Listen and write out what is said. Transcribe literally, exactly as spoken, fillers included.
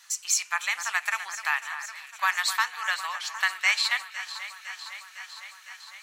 I si parlem de la tramuntana, quan es fan duradors tendeixen